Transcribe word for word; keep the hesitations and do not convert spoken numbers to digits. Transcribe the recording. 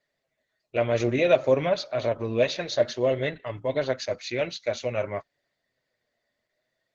La majoria de formes es reprodueixen sexualment amb poques excepcions que són hermafrodites.